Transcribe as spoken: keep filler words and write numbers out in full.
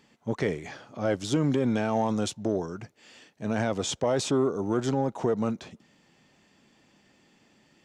Okay, I've zoomed in now on this board, and I have a Spicer original equipment